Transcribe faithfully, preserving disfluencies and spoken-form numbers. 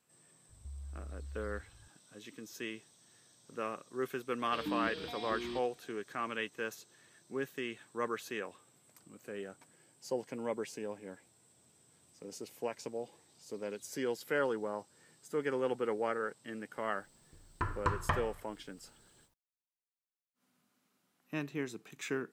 Uh, there, as you can see, the roof has been modified with a large hole to accommodate this with the rubber seal, with a uh, silicone rubber seal here. So this is flexible so that it seals fairly well. Still get a little bit of water in the car, but it still functions. And here's a picture